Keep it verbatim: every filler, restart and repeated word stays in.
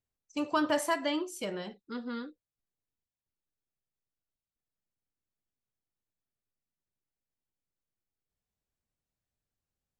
Sim, com antecedência, né? Uhum.